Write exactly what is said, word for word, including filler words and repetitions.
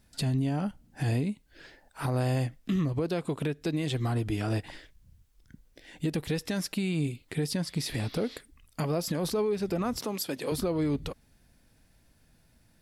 kresťania, hej, ale lebo je to ako, to nie, že mali by, ale je to kresťanský, kresťanský sviatok a vlastne oslavuje sa to na celom svete, oslavujú to